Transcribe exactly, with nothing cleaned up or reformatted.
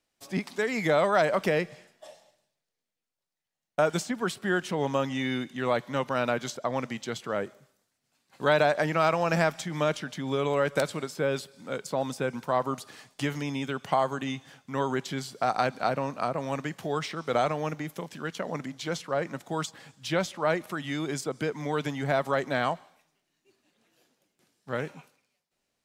There you go. Right. Okay. Uh, the super spiritual among you, you're like, no, Brian, I just, I want to be just right. Right? I, you know, I don't want to have too much or too little, right? That's what it says, uh, Solomon said in Proverbs, give me neither poverty nor riches. I, I, I don't I don't want to be poor, sure, but I don't want to be filthy rich. I want to be just right. And of course, just right for you is a bit more than you have right now. Right?